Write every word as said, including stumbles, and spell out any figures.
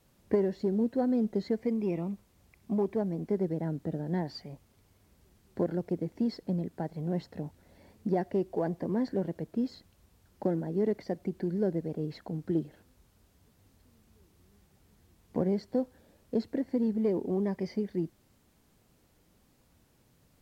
Pero si mutuamente se ofendieron, mutuamente deberán perdonarse, por lo que decís en el Padre Nuestro, ya que cuanto más lo repetís, con mayor exactitud lo deberéis cumplir. Por esto es preferible una que se irrita